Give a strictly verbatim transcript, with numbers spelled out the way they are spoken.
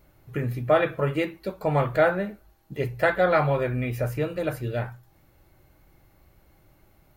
Entre sus principales proyectos como alcalde destaca la modernización de la ciudad.